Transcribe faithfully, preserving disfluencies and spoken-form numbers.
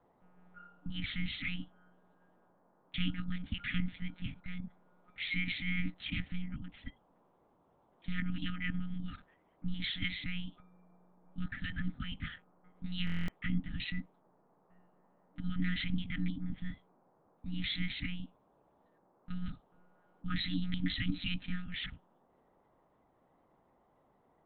你是谁？这个问题看似简单，事实却非如此。假如有人问我你是谁，我可能回答尼尔·安德森。不，那是你的名字。你是谁？哦，我是一名神学教授。